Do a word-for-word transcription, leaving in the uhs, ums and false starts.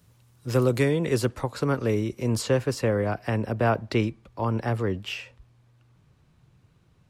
The lagoon is approximately in surface area and about deep on average.